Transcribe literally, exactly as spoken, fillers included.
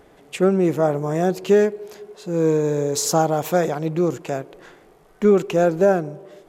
چون می‌فرماید که صرفه یعنی دور کرد. دور کردن